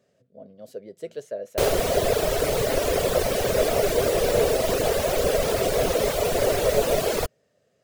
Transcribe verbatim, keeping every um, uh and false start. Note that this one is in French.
bon, l'Union soviétique, là, ça... ça...